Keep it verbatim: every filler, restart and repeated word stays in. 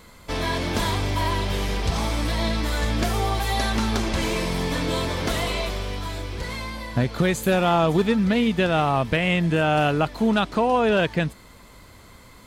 E questa era Within Me della band uh, Lacuna Coil, can-